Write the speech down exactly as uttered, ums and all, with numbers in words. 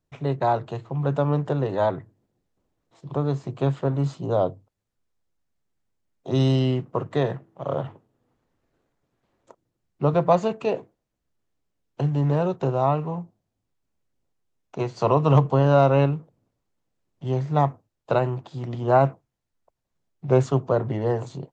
legal, que es completamente legal. Siento que sí que es felicidad. ¿Y por qué? A ver, lo que pasa es que el dinero te da algo que solo te lo puede dar él y es la tranquilidad de supervivencia.